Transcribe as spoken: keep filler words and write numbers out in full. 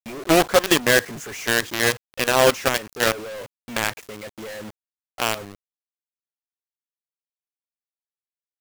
we'll cover the American for sure here, and I'll try and throw a little Mac thing at the end. Um,